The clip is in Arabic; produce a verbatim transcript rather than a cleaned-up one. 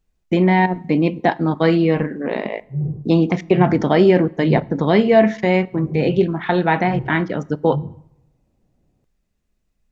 نفسنا بنبدأ نغير، آه، يعني تفكيرنا بيتغير والطريقة بتتغير، فكنت أجي المرحلة اللي بعدها يبقى عندي أصدقاء.